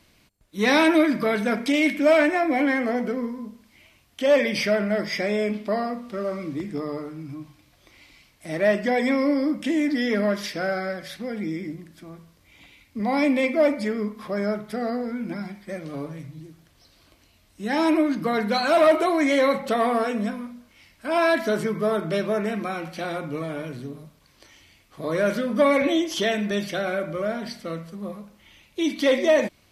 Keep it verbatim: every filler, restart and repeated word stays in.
János gazda két lánya van eladó, kell is annak sejem paplan vigalna. Eredj anyu, kérj hatszáz forintot, majd még adjuk, hogy a talnát eladjuk. János gazda eladója a talnya, hát az ugar be van-e már táblázva. Hogy az ugar nincsen betábláztatva, így kérdez,